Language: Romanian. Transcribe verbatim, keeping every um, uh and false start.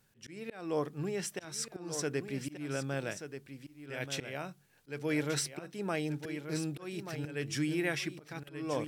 Nelegiuirea lor nu este ascunsă de privirile mele, de aceea le voi răsplăti mai întâi îndoit nelegiuirea și păcatul lor.